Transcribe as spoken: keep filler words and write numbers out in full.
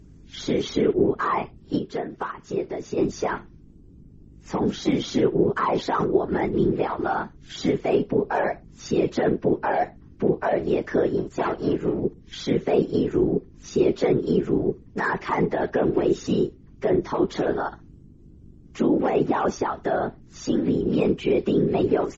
识是无碍一真法界的现象。从识是无碍上，我们明了了是非不二，且真不二。不二也可以叫一如，是非一如，且真一如，那看得更为细，更透彻了。诸位要晓得，心里面决定没有